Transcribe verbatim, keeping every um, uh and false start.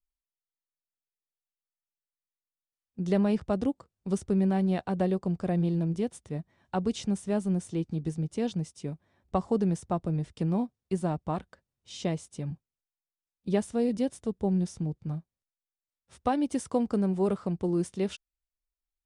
Для моих подруг воспоминания о далеком карамельном детстве обычно связаны с летней безмятежностью, походами с папами в кино и зоопарк, счастьем. Я свое детство помню смутно. В памяти скомканным ворохом полуистлевших